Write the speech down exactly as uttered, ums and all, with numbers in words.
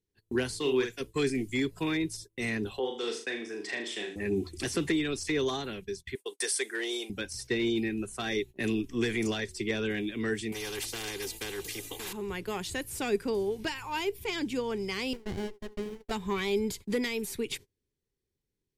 wrestle with opposing viewpoints and hold those things in tension. And that's something you don't see a lot of, is people disagreeing but staying in the fight and living life together and emerging the other side as better people. Oh my gosh, that's so cool. But I found your name behind the name Switch